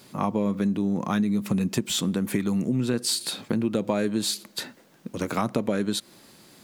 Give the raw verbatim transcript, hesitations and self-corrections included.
Aber wenn du einige von den Tipps und Empfehlungen umsetzt, wenn du dabei bist oder gerade dabei bist,